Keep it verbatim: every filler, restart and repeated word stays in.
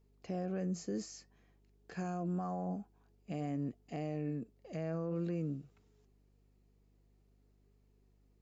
Terrence Carma and Arlene